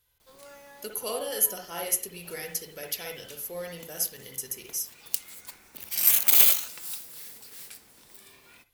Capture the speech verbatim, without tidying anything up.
The quota is the highest to be granted by China to foreign investment entities.